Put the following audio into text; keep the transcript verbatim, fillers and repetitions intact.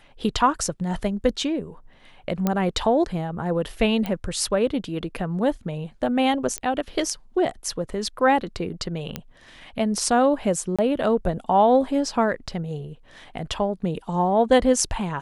He talks of nothing but you. And when I told him I would fain have persuaded you to come with me, the man was out of his wits with his gratitude to me, and so has laid open all his heart to me, and told me all that has passed